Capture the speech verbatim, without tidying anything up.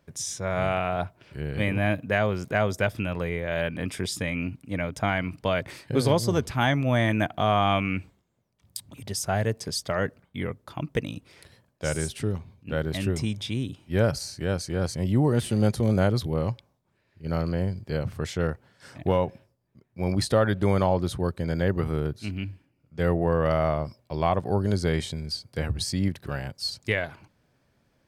It's, uh, yeah. I mean, that that was that was definitely an interesting, you know, time. But it was yeah, also the time when um, you decided to start your company. That is true. That is true. N T G. Yes, yes, yes. And you were instrumental in that as well. You know what I mean? Yeah, for sure. Yeah. Well, when we started doing all this work in the neighborhoods, mm-hmm. there were uh, a lot of organizations that received grants. Yeah.